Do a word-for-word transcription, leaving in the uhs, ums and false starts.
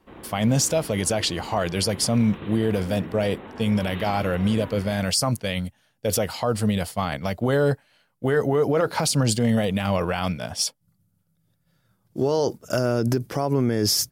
find this stuff. Like, it's actually hard. There's like some weird Eventbrite thing that I got, or a meetup event or something that's like hard for me to find. Like, where, where, where what are customers doing right now around this? Well, uh, the problem is